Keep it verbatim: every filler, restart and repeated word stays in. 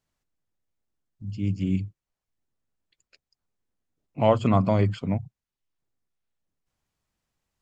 जी जी। और सुनाता हूँ, एक सुनो।